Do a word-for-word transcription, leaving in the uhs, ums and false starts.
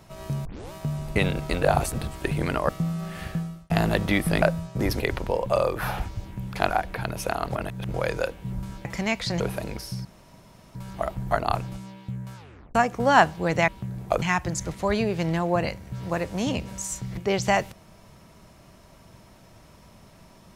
in, into us, into the human organ. And I do think that these are capable of kind of that kind of sound when it's in a way that a connection other things are, are not. Like love, where that uh, happens before you even know what it, what it means. There's that